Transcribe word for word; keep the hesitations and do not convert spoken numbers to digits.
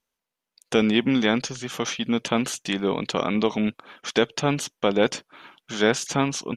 Daneben lernte sie verschiedene Tanzstile, unter anderem Stepptanz, Ballett, Jazztanz und